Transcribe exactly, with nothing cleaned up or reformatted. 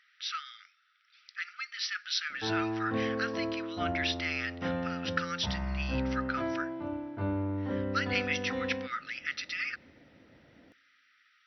song. And when this episode is over, I think you will understand Poe's constant need for comfort. My name is George Bartley, and today